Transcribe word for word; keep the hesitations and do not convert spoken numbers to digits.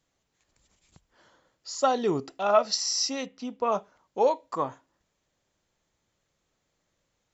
салют а все типа okko